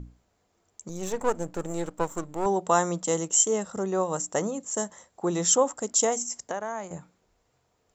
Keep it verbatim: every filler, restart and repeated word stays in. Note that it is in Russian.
ежегодный турнир по футболу памяти алексея хрулева станица кулешовка часть вторая